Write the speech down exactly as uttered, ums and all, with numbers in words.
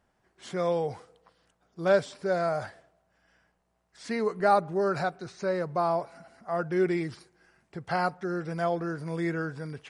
So let's uh, see what God's Word has to say about our duties to pastors and elders and leaders in the church.